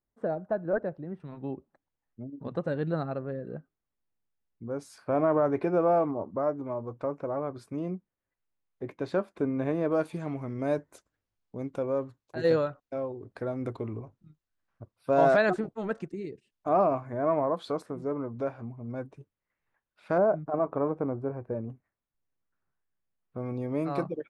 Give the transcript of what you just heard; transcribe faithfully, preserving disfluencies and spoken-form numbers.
بتاع دلوقتي هتلاقيه مش موجود. مم. موضوع تغيير لون العربية ده. بس فانا بعد كده بقى م- بعد ما بطلت العبها بسنين، اكتشفت ان هي بقى فيها مهمات، وانت بقى بت- ايوه، بتعملها والكلام ده كله. هو فا فعلا في مهمات كتير. اه يعني انا ما اعرفش اصلا ازاي بنبداها المهمات دي، مم. فانا قررت انزلها تاني. فمن يومين كده اه